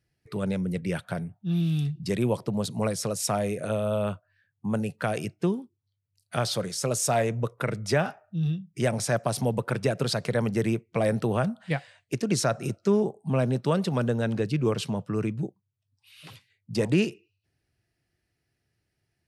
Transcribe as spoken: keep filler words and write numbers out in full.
Tuhan yang menyediakan. Hmm. Jadi waktu mulai selesai uh, menikah itu, uh, sorry selesai bekerja, hmm. yang saya pas mau bekerja terus akhirnya menjadi pelayan Tuhan. Ya. Itu di saat itu melayani Tuhan cuma dengan gaji dua ratus lima puluh ribu. Jadi